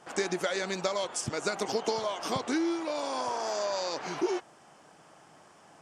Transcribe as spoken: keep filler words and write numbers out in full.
دفاعية من دالوتس، ما زالت الخطورة خطيرة.